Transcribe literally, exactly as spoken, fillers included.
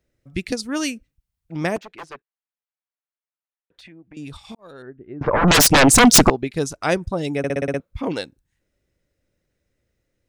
Because really, magic is a to be hard is almost nonsensical because I'm playing an opponent.